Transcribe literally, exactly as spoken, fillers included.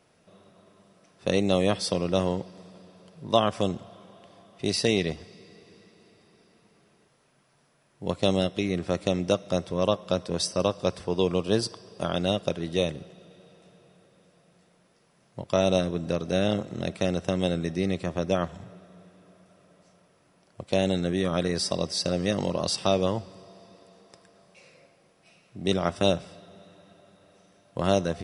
فإنه يحصل له ضعف في سيره. وكما قيل: فكم دقت ورقت واسترقت فضول الرزق أعناق الرجال. وقال أبو الدرداء: ما كان ثمنا لدينك فدعه. وكان النبي عليه الصلاة والسلام يأمر أصحابه بالعفاف، وهذا في